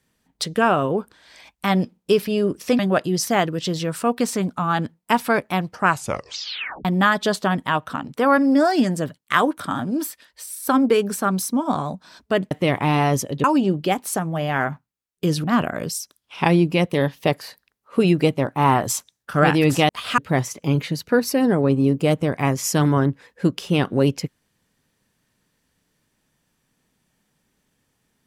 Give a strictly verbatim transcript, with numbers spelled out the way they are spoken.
to go. And if you think what you said, which is you're focusing on effort and process and not just on outcome. There are millions of outcomes, some big, some small, but there as how you get somewhere is matters. How you get there affects who you get there as. Correct. Whether you get a depressed, anxious person or whether you get there as someone who can't wait to